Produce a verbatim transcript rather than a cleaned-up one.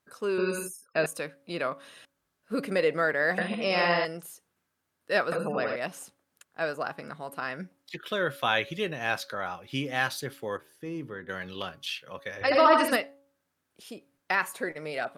clues as to, you know, who committed murder. And that was hilarious. I was laughing the whole time. To clarify, he didn't ask her out. He asked her for a favor during lunch. Okay. I, well, I just meant he asked her to meet up